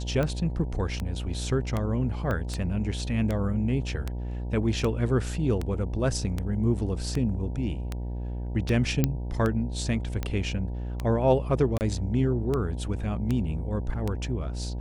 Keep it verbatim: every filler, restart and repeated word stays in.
just in proportion as we search our own hearts and understand our own nature, that we shall ever feel what a blessing the removal of sin will be. Redemption, pardon, sanctification are all otherwise mere words without meaning or power to us.